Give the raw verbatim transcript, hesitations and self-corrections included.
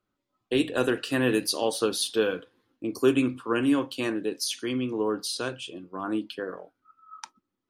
Eight other candidates also stood, including perennial candidates Screaming Lord Sutch and Ronnie Carroll.